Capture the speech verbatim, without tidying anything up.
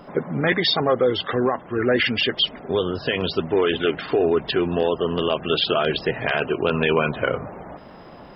But maybe some of those corrupt relationships were the things the boys looked forward to more than the loveless lives they had when they went home.